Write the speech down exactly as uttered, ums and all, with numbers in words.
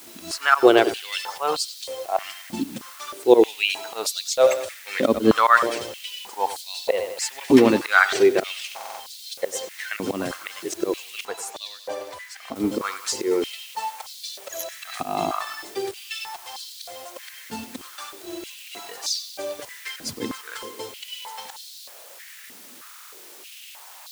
So now whenever the door is closed, um, the floor will be closed like so. When we open the door, it will fall in. So what we want to do actually though is kind of want to make this go a little bit slower. So I'm going to uh, do this. That's the way to do it.